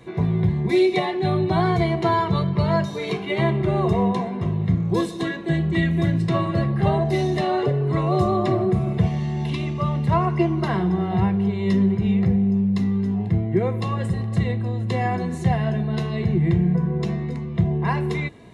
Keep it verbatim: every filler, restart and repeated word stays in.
We got no money, mama, but we can go. We'll split the difference, go to Coconut Grove. Keep on talking, mama, I can hear your voice that tickles down inside of my ear. I feel